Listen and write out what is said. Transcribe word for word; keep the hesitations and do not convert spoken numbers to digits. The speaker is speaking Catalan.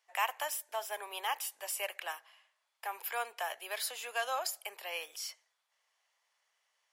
cartes dels denominats de cercle, que enfronta diversos jugadors entre ells.